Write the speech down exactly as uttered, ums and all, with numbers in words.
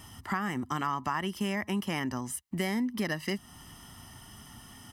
Prime on all body care and candles. Then get a fifty